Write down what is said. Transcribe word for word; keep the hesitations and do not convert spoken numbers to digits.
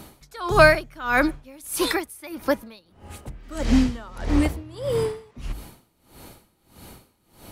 Don't worry, Carm. Your secret's safe with me. But not with me.